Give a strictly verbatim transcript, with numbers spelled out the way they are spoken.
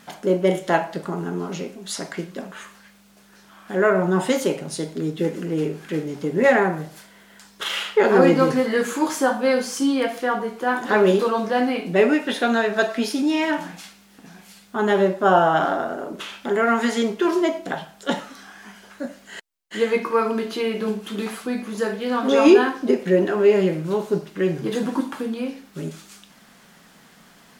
les belles tartes qu'on a mangées comme ça, cuites dans le four. Alors on en faisait quand les, les prunes étaient mûres. Hein, ah oui, donc le, le four servait aussi à faire des tartes ah, oui. tout au long de l'année. Ben oui, parce qu'on n'avait pas de cuisinière. On n'avait pas... Alors on faisait une tournée de tartes. Il y avait quoi? Vous mettiez donc tous les fruits que vous aviez dans le oui, jardin? Oui, des prunes. Oui, il y avait beaucoup de prunes. Il y avait beaucoup de pruniers? Oui.